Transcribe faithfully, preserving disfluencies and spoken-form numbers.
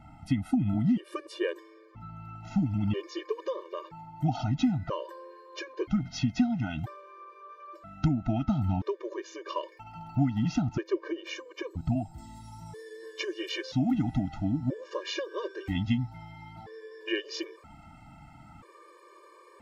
仅父母一分钱。父母年纪都大了，我还这样搞，真的对不起家人。赌博大脑都不会思考，我一下子就可以输这么多，这也是所有赌徒无法上岸的原因。人性